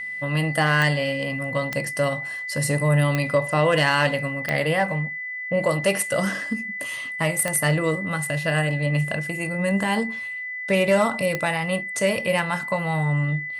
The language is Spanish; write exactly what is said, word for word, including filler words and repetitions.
mental, eh, en un contexto socioeconómico favorable, como que agrega como un contexto a esa salud, más allá del bienestar físico y mental, pero eh, para Nietzsche era más como